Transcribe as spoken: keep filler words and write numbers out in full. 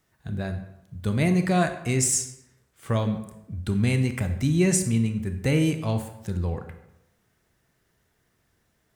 And then Domenica is from Domenica Dies, meaning the day of the Lord.